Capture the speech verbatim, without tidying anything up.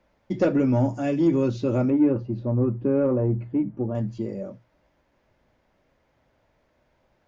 Inévitablement, un livre sera meilleur si son auteur l'a écrit pour un tiers.